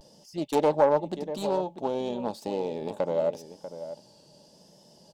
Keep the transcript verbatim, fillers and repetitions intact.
Si quieres jugar más competitivo, pues no sé, descargar